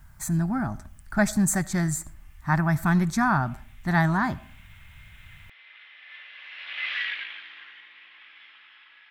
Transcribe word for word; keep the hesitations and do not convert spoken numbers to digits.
is in the world. Questions such as, how do I find a job that I like?